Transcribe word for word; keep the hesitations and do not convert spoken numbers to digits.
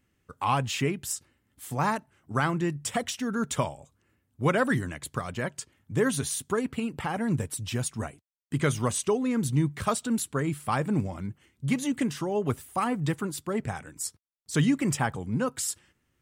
Odd shapes, flat, rounded, textured, or tall. Whatever your next project, there's a spray paint pattern that's just right. Because Rust-Oleum's new Custom Spray five in one gives you control with five different spray patterns. So you can tackle nooks,